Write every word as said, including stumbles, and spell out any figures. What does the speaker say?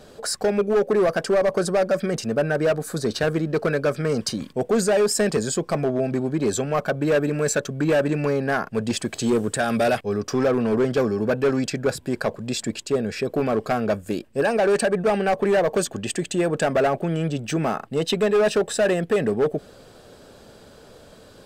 Okusika omuguwa okuli wakati w'abakozi ba gavumenti ne bannabyabufuzi ekyaviiriddeko ne gavumenti okuzzaayo ssente ezisukka mu buwumbi bubiri ez'omwaka bbiri abiri mu esatu bbiri abiri mu ena mu disitulikiti y'e Butambala. Olutuula luno olw'enjawulo lubadde luyitiddwa sipiika ku disitulikiti eno Sheikh Umar Lukangavve era nga lwetabiddwamu n'akulira abakozi ku disitulikiti y'e Butambala Nkunnyingi Juma n'ekigendererwa ky'okusala empendo b'oku